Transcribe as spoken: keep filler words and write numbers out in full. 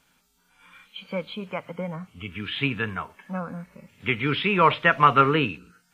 She said she'd get the dinner. Did you see the note? No, no, sir. Did you see your stepmother leave?